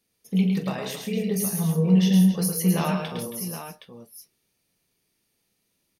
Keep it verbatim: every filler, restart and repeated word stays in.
Das beliebte Beispiel des harmonischen Oszillators.